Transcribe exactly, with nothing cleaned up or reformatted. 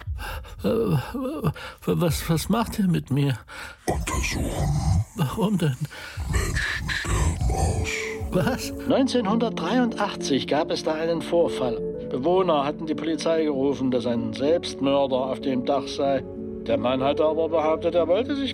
Was, was macht er mit mir? Untersuchen. Warum denn? Menschen sterben aus. Was? neunzehnhundertdreiundachtzig gab es da einen Vorfall. Bewohner hatten die Polizei gerufen, dass ein Selbstmörder auf dem Dach sei. Der Mann hatte aber behauptet, er wollte sich